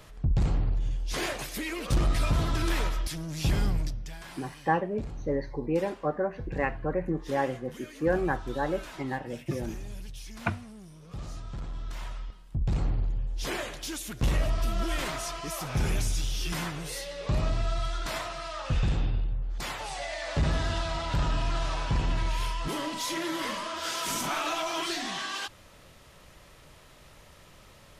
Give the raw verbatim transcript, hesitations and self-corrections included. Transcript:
Más tarde, se descubrieron otros reactores nucleares de fisión naturales en la región.